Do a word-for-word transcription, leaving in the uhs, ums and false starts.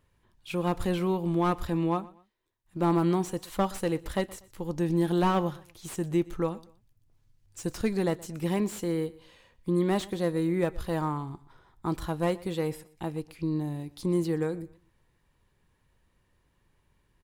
jour après jour, mois après mois, ben maintenant cette force elle est prête pour devenir l'arbre qui se déploie. Ce truc de la petite graine, c'est une image que j'avais eue après un, un travail que j'avais fait avec une kinésiologue.